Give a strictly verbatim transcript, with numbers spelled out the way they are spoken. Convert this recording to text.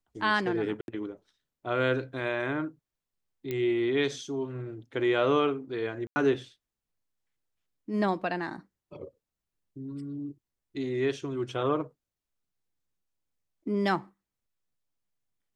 Cine, Ah, no, no, series y no. películas. A ver, eh, y es un criador de animales. No, para nada. Mm, y es un luchador. No,